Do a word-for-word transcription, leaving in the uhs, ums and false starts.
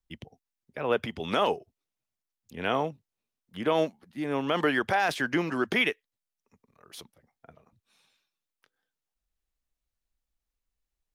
people. You got to let people know, you know, you don't, you know, remember your past, you're doomed to repeat it or something. I don't know.